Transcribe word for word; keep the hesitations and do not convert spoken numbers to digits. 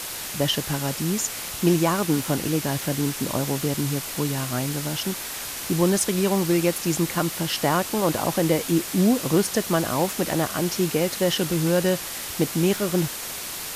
Wäscheparadies. Milliarden von illegal verdienten Euro werden hier pro Jahr reingewaschen. Die Bundesregierung will jetzt diesen Kampf verstärken und auch in der E U rüstet man auf mit einer Anti-Geldwäsche-Behörde mit mehreren